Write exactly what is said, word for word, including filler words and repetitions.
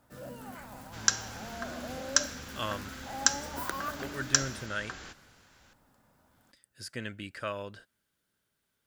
Um, what we're doing tonight is going to be called